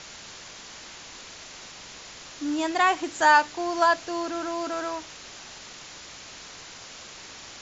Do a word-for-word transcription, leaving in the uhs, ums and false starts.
Мне нравится акула туруруру.